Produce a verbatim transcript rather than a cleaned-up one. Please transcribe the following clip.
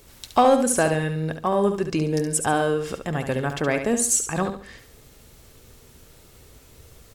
all of a sudden, all of the demons of, am I good enough to write this? I don't,